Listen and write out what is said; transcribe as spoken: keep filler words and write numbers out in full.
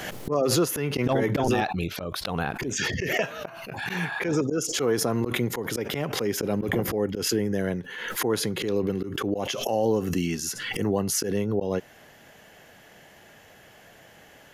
Well, I was just thinking, don't, Greg, don't at it, me, folks. Don't at me. Because of this choice, I'm looking for, because I can't place it, I'm looking forward to sitting there and forcing Caleb and Luke to watch all of these in one sitting while I